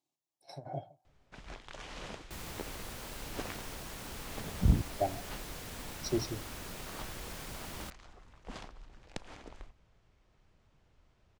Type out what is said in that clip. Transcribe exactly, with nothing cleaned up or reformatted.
Ya. Sí, sí.